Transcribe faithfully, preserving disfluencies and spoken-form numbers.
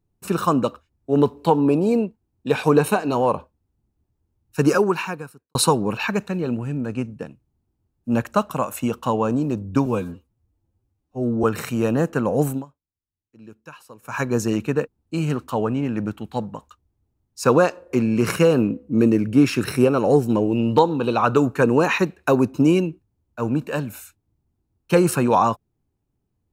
في الخندق ومطمنين لحلفائنا ورا. فدي أول حاجة في التصور. الحاجة التانية المهمة جدا إنك تقرأ في قوانين الدول هو الخيانات العظمى اللي بتحصل في حاجة زي كده إيه القوانين اللي بتطبق، سواء اللي خان من الجيش الخيانة العظمى وانضم للعدو كان واحد أو اتنين أو مئة ألف، كيف يعاقب.